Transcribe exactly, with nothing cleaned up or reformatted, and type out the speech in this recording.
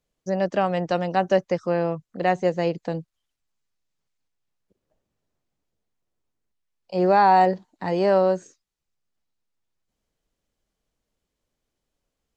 En otro momento, me encantó este juego. Gracias, Ayrton. Igual, adiós.